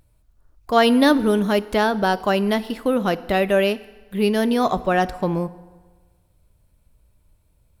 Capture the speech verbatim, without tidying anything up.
কন্যা ভ্ৰূণ হত্যা বা কন্যা শিশুৰ হত্যাৰ দৰে ঘৃণনীয় অপৰাধসমূহ